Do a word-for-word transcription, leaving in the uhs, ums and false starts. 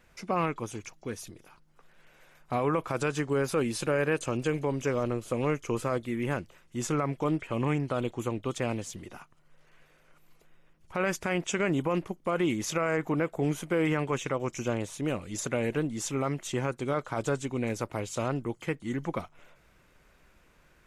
추방할 것을 촉구했습니다. 아울러 가자지구에서 이스라엘의 전쟁 범죄 가능성을 조사하기 위한 이슬람권 변호인단의 구성도 제안했습니다. 팔레스타인 측은 이번 폭발이 이스라엘군의 공습에 의한 것이라고 주장했으며 이스라엘은 이슬람 지하드가 가자지구 내에서 발사한 로켓 일부가